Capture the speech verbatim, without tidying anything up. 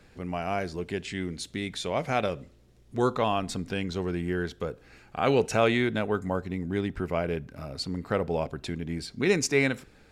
when my eyes look at you and speak. So I've had to work on some things over the years, but I will tell you, network marketing really provided uh, some incredible opportunities. We didn't stay in it